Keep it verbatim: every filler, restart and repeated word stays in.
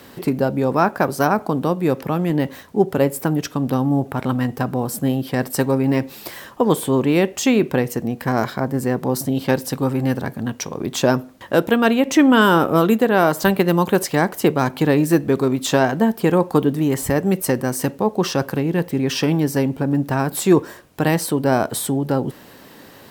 da bi ovakav zakon dobio promjene u predstavničkom domu parlamenta Bosne i Hercegovine. Ovo su riječi predsjednika H D Z-a Bosne i Hercegovine Dragana Čovića. Prema riječima lidera Stranke demokratske akcije Bakira Izetbegovića, dat je rok od dvije sedmice da se pokuša kreirati rješenje za implementaciju presuda suda u